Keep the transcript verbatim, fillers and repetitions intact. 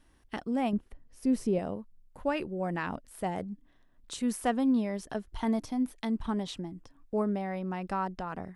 At length, Soussio, quite worn out, said, "Choose seven years of penitence and punishment, or marry my goddaughter."